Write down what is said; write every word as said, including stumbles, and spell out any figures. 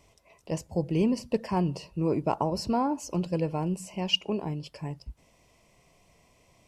Das Problem ist bekannt, nur über Ausmaß und Relevanz herrscht Uneinigkeit.